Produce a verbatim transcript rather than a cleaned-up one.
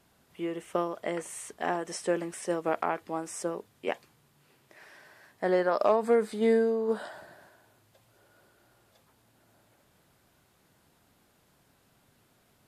beautiful as uh, the sterling silver art ones. So yeah, a little overview.